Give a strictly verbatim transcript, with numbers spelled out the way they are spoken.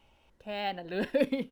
แค่นั้นเลย